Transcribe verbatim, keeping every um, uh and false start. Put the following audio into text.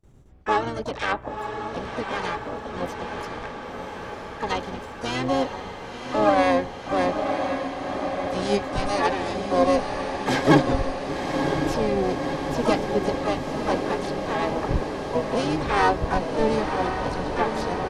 I want to look at Apple and click on Apple multiple times. And I can expand it or, or do you expand it? I don't know, hold it to, to get to the different like questions that I have. We have a thirty or forty question fraction.